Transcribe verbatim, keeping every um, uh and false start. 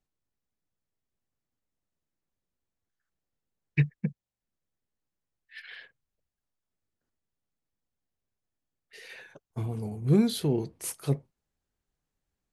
あの、文章を使っ